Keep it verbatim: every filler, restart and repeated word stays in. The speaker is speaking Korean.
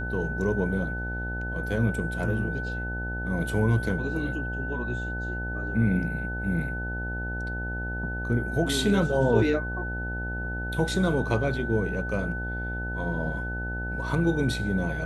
또 물어보면 어, 대응을 좀 음, 잘해주거든. 그치. 어, 좋은 호텔 거기서도 좀 묵으면. 정보를 얻을 수 있지. 맞아. 음, 음. 그리고 그리고 혹시나 우리가 숙소 뭐 예약하고, 음, 혹시나 뭐 가가지고 약간 어, 뭐 한국 음식이나